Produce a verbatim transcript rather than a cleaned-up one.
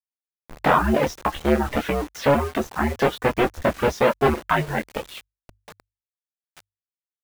Daher ist auch je nach Definition des Alters der Bildreflexer uneinheitlich.